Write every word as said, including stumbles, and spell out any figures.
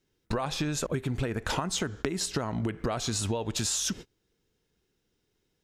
brushes, or you can play the concert bass drum with brushes as well, which is super